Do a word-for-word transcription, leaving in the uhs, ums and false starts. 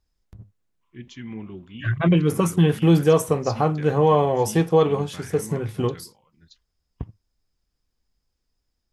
Etymologie. يعني مش بيستثمر الفلوس دي اصلا، ده حد هو وسيط هو اللي بيخش يستثمر الفلوس.